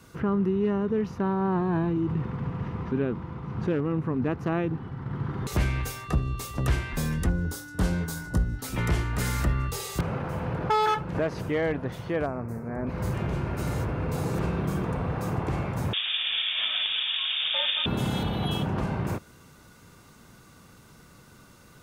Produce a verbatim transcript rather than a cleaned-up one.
from the other side. So that so I run from that side. That scared the shit out of me, man.